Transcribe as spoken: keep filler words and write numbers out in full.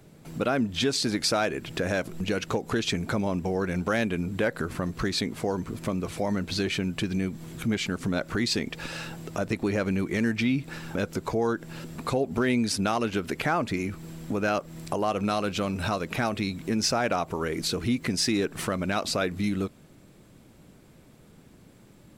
But I'm just as excited to have Judge Colt Christian come on board and Brandon Decker from Precinct four, from the foreman position to the new commissioner from that precinct. I think we have a new energy at the court. Colt brings knowledge of the county without a lot of knowledge on how the county inside operates, so he can see it from an outside view look.